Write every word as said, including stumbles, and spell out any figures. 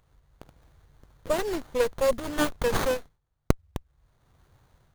Va mi ƒle kɔ ɖo na teƒe.